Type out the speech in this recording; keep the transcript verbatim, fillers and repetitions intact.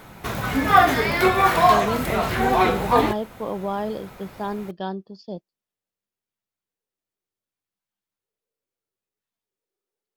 I went out smoking at night for a while as the sun began to set.